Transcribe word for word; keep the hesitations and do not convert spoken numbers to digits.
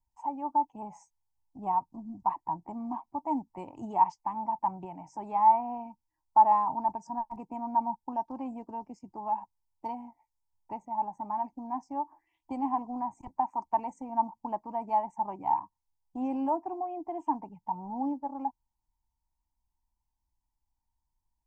Hatha yoga, que es ya bastante más potente, y Ashtanga también. Eso ya es para una persona que tiene una musculatura, y yo creo que si tú vas tres veces a la semana al gimnasio, tienes alguna cierta fortaleza y una musculatura ya desarrollada. Y el otro muy interesante, que está muy de relación